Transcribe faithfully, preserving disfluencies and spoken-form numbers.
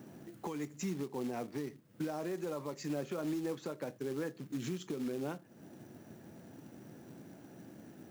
collective qu'on avait, l'arrêt de la vaccination en mille neuf cent quatre-vingt jusqu'à maintenant,